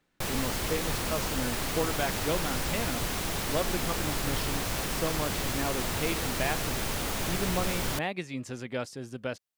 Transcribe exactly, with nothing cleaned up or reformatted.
the most famous customer, quarterback Joe Montana, loved the company's mission so much he's now their paid ambassador. Even Money Magazine says Augusta is the best